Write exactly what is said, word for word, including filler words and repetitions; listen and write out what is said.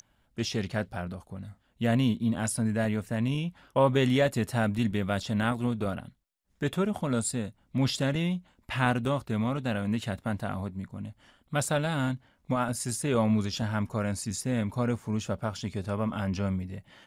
به شرکت پرداخت کنه. یعنی این اسناد دریافتنی قابلیت تبدیل به وجه نقد رو دارن. به طور خلاصه مشتری پرداخت ما رو در آینده کتباً تعهد میکنه. مثلا مؤسسه آموزش همکاران سیستم کار فروش و پخش کتابم انجام میده